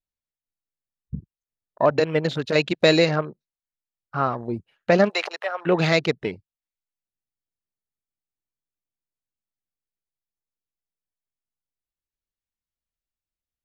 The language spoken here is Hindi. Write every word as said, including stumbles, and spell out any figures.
और देन मैंने सोचा है कि पहले हम हाँ, वही। पहले हम देख लेते हैं हम लोग हैं कितने।